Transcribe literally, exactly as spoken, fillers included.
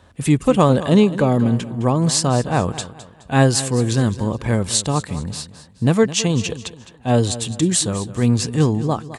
If you put on any garment wrong side out, as for example a pair of stockings, never change it, as to do so brings ill luck.